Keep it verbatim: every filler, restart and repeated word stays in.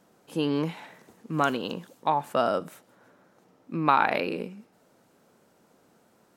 making money off of my